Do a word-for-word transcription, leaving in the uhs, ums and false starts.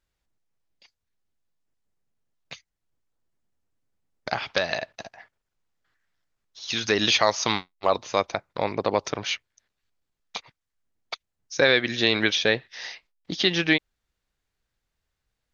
Ah be. yüzde elli şansım vardı zaten. Onda da batırmışım. Sevebileceğin bir şey. İkinci